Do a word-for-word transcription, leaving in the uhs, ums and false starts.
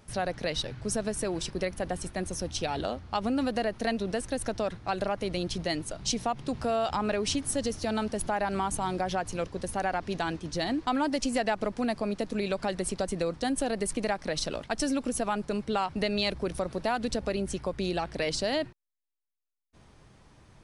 Creșe, cu S V S U și cu Direcția de Asistență Socială, având în vedere trendul descrescător al ratei de incidență și faptul că am reușit să gestionăm testarea în masă a angajaților cu testarea rapidă antigen, am luat decizia de a propune Comitetului Local de Situații de Urgență redeschiderea creșelor. Acest lucru se va întâmpla de miercuri, vor putea aduce părinții copiii la creșe.